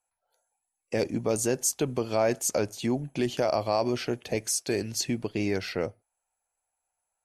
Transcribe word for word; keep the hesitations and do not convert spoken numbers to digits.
Er übersetzte bereits als Jugendlicher arabische Texte ins Hebräische.